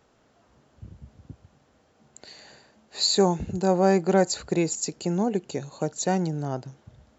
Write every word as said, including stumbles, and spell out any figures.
все давай играть в крестики нолики хотя не надо